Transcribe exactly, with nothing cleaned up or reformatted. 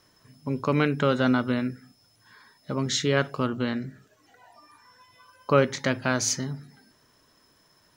এবং কমেন্টও জানাবেন এবং শেয়ার করবেন কয়টি টাকা আছে।